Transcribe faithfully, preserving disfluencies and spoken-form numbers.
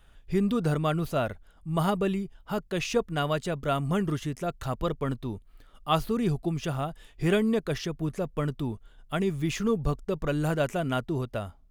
हिंदू धर्मानुसार, महाबली हा कश्यप नावाच्या ब्राह्मण ऋषीचा खापरपणतू, आसुरी हुकुमशहा हिरण्यकश्यपूचा पणतू आणि विष्णू भक्त प्रल्हादाचा नातू होता.